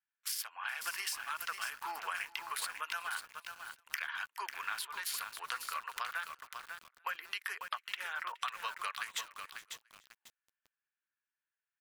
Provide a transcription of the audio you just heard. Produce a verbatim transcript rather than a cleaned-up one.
समयावधि समाप्त भएको वारेन्टीको सम्बन्धमा ग्राहकको गुनासोलाई सम्बोधन गर्नुपर्दा मैले निकै अप्ठ्यारो अनुभव गर्दैछु।